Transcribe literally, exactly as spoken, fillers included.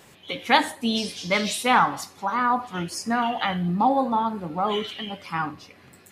The trustees themselves plow through snow and mow along the roads in the township.